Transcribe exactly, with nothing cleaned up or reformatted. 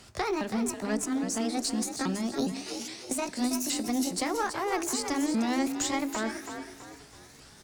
Plener, więc polecam zajrzeć na stronę i zerknąć, co się będzie działo, a gdzieś tam w przerwach